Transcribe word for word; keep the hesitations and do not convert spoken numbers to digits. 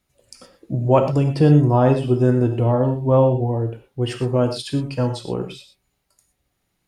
Watlington lies within the Darwell ward, which provides two councillors.